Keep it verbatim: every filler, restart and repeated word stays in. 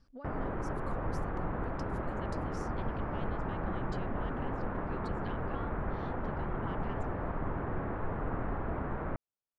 One knows, of course, that there will be difficulties. And you can find those by going to podcasting for coaches dot com. Click on the podcast.